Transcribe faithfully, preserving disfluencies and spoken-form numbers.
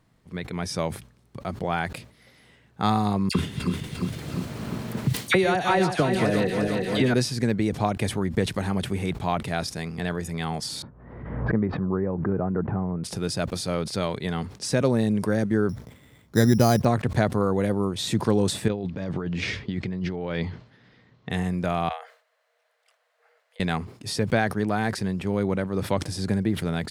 making myself a black. Um, I, I, I just don't get it. You know, this is going to be a podcast where we bitch about how much we hate podcasting and everything else. There's going to be some real good undertones to this episode. So, you know, settle in, grab your grab your Diet Doctor Pepper or whatever sucralose-filled beverage you can enjoy. And, uh, you know, sit back, relax, and enjoy whatever the fuck this is going to be for the next